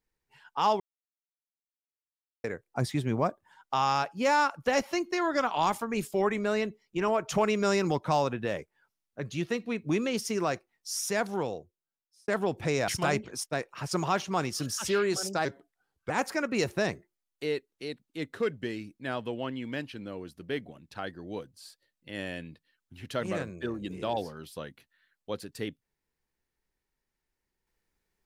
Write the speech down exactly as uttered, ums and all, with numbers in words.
I'll later. Excuse me, what? Uh, yeah, I think they were going to offer me forty million dollars. You know what? twenty million dollars, we'll call it a day. Uh, do you think we we may see like several several payouts, stip- stip- some hush money, some hush serious stipend? That's going to be a thing. It it it could be. Now, the one you mentioned though is the big one, Tiger Woods, and when you're talking about a billion dollars, like what's it tape?